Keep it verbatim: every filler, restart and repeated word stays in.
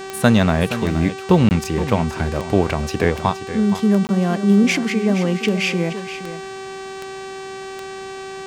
三年来处于冻结状态的部长级对话。嗯，听众朋友，您是不是认为这是